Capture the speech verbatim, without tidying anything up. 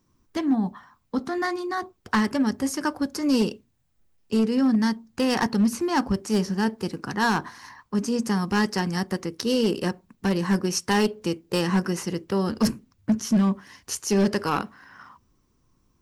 でも、大人になっ、あ、でも私がこっちにいるようになって、あと娘はこっちで育ってるから、おじいちゃんおばあちゃんに会った時、やっぱりハグしたいって言ってハグすると、うちの父親とか、